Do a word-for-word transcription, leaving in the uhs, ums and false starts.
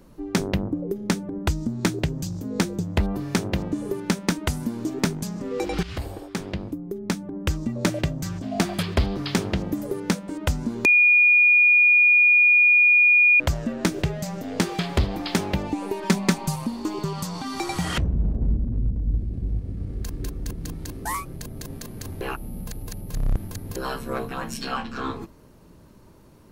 love robots dot com